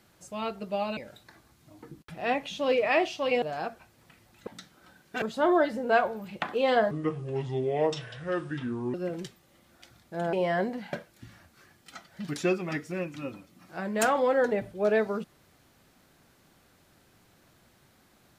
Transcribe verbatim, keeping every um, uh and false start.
slide the bottom here. Actually, Ashley ended up. For some reason, that end was a lot heavier than uh, end. Which doesn't make sense, does it? I uh, now I'm wondering if whatever's